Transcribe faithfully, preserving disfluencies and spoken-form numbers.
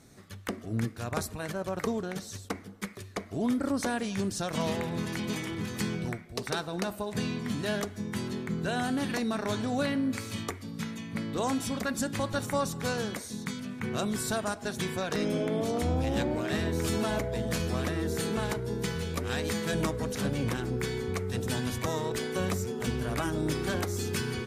Un cabàs ple de verdures, un rosari i un sarró, tu posada una faldilla de negre i marró lluents, d'on surten set potes fosques amb sabates diferents. Bella Quaresma, bella Quaresma, ai que no pots caminar, tens moltes potes, entrebanques,